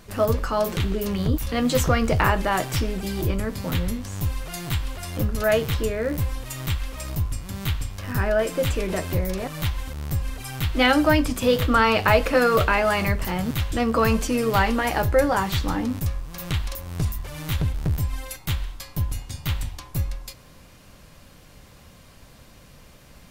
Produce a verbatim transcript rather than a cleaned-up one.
pill called Lumi, and I'm just going to add that to the inner corners. And right here, to highlight the tear duct area. Now I'm going to take my Eyeko eyeliner pen, and I'm going to line my upper lash line.